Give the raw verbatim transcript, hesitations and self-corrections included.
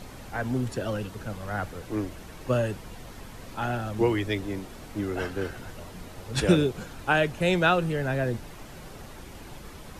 I moved to L A to become a rapper. Mm. But um, what were you thinking you were gonna do? I, yeah. I came out here and I got